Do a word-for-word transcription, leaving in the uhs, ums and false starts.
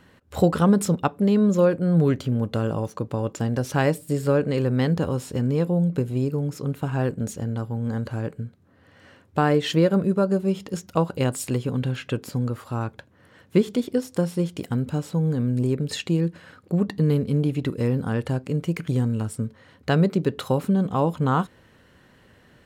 Programme zum Abnehmen sollten multimodal aufgebaut sein. Das heißt, sie sollten Elemente aus Ernährung, Bewegungs- und Verhaltensänderungen enthalten. Bei schwerem Übergewicht ist auch ärztliche Unterstützung gefragt. Wichtig ist, dass sich die Anpassungen im Lebensstil gut in den individuellen Alltag integrieren lassen, damit die Betroffenen auch nach